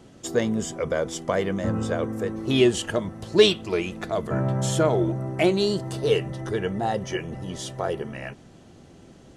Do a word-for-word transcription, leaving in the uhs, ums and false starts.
things about Spider-Man's outfit. He is completely covered, so any kid could imagine he's Spider-Man.